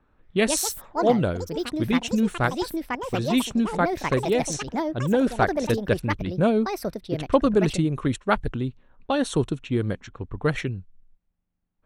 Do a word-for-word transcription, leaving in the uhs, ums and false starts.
Yes or no. With each new fact, as each new fact said yes, and no fact said definitely no, its probability increased rapidly by a sort of geometrical progression.